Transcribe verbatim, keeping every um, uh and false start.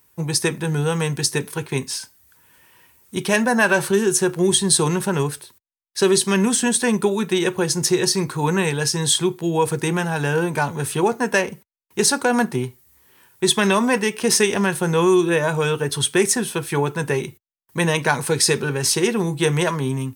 nogle bestemte møder med en bestemt frekvens. I Kanban er der frihed til at bruge sin sunde fornuft. Så hvis man nu synes, det er en god idé at præsentere sin kunde eller sine slutbrugere for det, man har lavet en gang hver fjortende dag, ja, så gør man det. Hvis man omvendt ikke kan se, at man får noget ud af at holde retrospektivt for fjortende dag, men at engang for eksempel hver sjette uge giver mere mening,